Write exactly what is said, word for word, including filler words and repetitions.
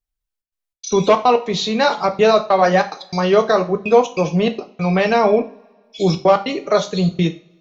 Tothom a l'oficina havia de treballar amb allò que el Windows dos mil anomena un usuari restringit.